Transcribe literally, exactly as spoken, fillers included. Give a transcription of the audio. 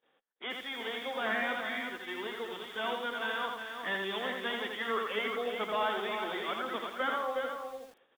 It's illegal to have these. It's illegal to sell them now. And the only thing that you're able to buy legally under the federal